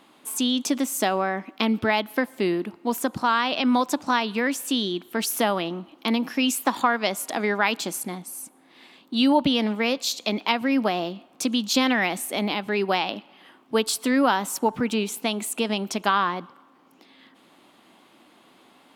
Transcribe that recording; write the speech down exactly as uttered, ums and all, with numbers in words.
Seed to the sower and bread for food will supply and multiply your seed for sowing and increase the harvest of your righteousness. You will be enriched in every way to be generous in every way, which through us will produce thanksgiving to God.